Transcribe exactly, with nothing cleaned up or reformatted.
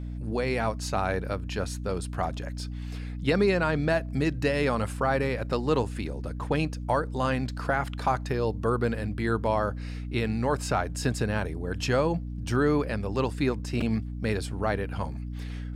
way outside of just those projects. Yemi and I met midday on a Friday at the Littlefield, a quaint, art-lined craft cocktail, bourbon, and beer bar in Northside, Cincinnati, where Joe, Drew, and the Littlefield team made us right at home.